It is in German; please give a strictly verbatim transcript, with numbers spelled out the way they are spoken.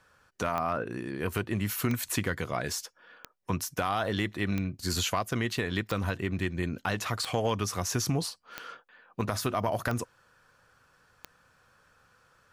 Da er wird in die fünfziger gereist. Und da erlebt eben dieses schwarze Mädchen, erlebt dann halt eben den, den Alltagshorror des Rassismus. Und das wird aber auch ganz